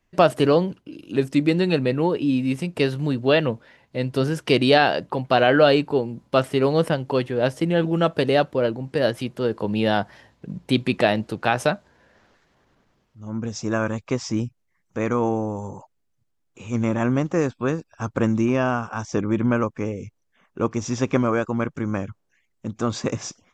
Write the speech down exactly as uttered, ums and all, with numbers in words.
pastelón le estoy viendo en el menú y dicen que es muy bueno. Entonces quería compararlo ahí con pastelón o sancocho. ¿Has tenido alguna pelea por algún pedacito de comida típica en tu casa? No, hombre, sí, la verdad es que sí, pero generalmente después aprendí a, a servirme lo que, lo que sí sé que me voy a comer primero. Entonces,